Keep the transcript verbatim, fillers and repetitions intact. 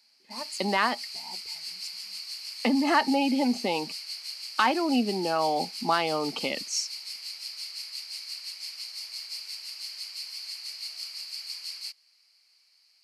That's and that, bad parenting. And that made him think, I don't even know my own kids.